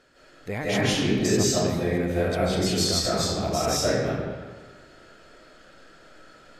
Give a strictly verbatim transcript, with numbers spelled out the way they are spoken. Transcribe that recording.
They actually, they actually did, did something, something that, as we just discussed in the last segment,